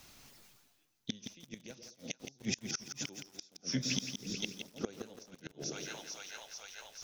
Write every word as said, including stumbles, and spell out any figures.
Il fit du garçon du chouchou son pupille, employa dans son bureau.